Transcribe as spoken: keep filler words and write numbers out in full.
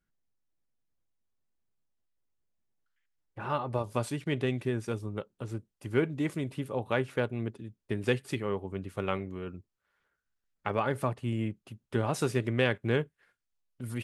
Ja, aber was ich mir denke, ist, also, ne- also die würden definitiv auch reich werden mit den sechzig Euro, wenn die verlangen würden. Aber einfach die, die, du hast das ja gemerkt, ne?